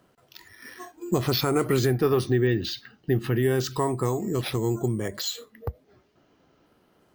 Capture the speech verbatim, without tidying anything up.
La façana presenta dos nivells, l'inferior és còncau i el segon convex.